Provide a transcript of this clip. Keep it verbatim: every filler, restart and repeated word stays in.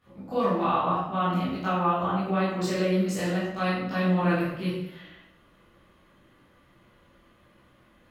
korvaava vanhempi tavallaan niin kuin aikuiselle ihmiselle tai, tai nuorellekin.